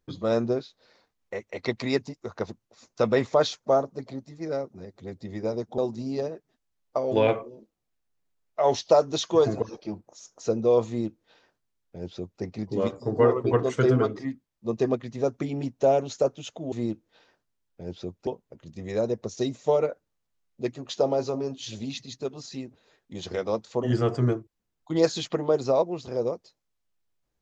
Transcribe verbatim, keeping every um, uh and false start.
bandas, é, é que a criatividade também faz parte da criatividade, né? A criatividade é qualdia ao, claro. ao estado das coisas, concordo. Aquilo que se, que se anda a ouvir. A pessoa que tem criatividade claro. concordo, concordo não, tem uma, não tem uma criatividade para imitar o status quo ouvir. A, pessoa que tem, a criatividade é para sair fora daquilo que está mais ou menos visto e estabelecido. E os Red Hot foram... Exatamente. Conheces os primeiros álbuns de Red Hot?